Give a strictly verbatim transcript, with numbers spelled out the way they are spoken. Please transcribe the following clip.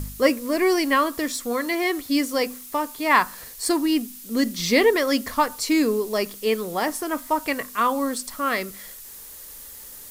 Like, literally, now that they're sworn to him, he's like, fuck yeah. So we legitimately cut to, like, in less than a fucking hour's time,